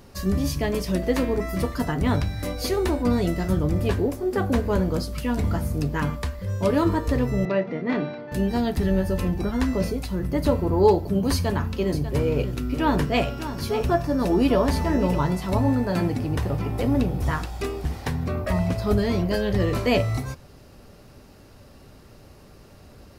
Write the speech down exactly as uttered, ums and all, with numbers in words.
준비 시간이 절대적으로 부족하다면 쉬운 부분은 인강을 넘기고 혼자 공부하는 것이 필요한 것 같습니다. 어려운 파트를 공부할 때는 인강을 들으면서 공부를 하는 것이 절대적으로 공부 시간을 아끼는 데 필요한데, 쉬운 파트는 오히려 시간을 너무 많이 잡아먹는다는 느낌이 들었기 때문입니다. 어, 저는 인강을 들을 때